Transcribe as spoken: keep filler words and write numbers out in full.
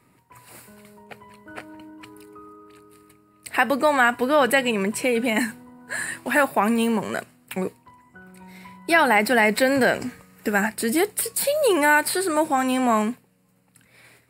还不够吗？不够，我再给你们切一片。我还有黄柠檬呢，我要来就来真的，对吧？直接吃青柠啊，吃什么黄柠檬？